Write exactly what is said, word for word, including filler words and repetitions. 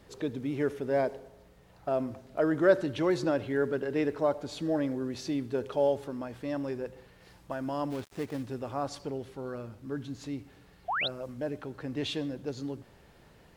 It's good to be here for that. Um, I regret that Joy's not here, but at eight o'clock this morning we received a call from my family that my mom was taken to the hospital for an emergency uh, medical condition that doesn't look.